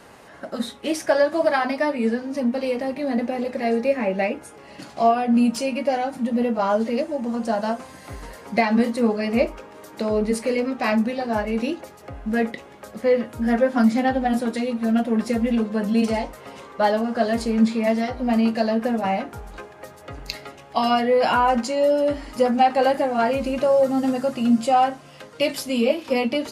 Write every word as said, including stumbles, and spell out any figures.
उस इस कलर को कराने का रीज़न सिंपल ये था कि मैंने पहले कराई हुई थी हाईलाइट्स और नीचे की तरफ जो मेरे बाल थे वो बहुत ज़्यादा डैमेज हो गए थे, तो जिसके लिए मैं पैक भी लगा रही थी। बट फिर घर पे फंक्शन है तो मैंने सोचा कि क्यों ना थोड़ी सी अपनी लुक बदली जाए, बालों का कलर चेंज किया जाए, तो मैंने ये कलर करवाया। और आज जब मैं कलर करवा रही थी तो उन्होंने मेरे को तीन चार टिप्स दिए, हेयर टिप्स